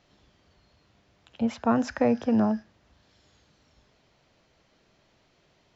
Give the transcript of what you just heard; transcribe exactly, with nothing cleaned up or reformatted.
испанское кино